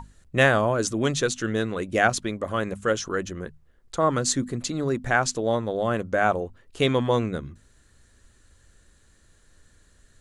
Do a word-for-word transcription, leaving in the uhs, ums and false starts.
Now, as the Winchester men lay gasping behind the fresh regiment, Thomas, who continually passed along the line of battle, came among them.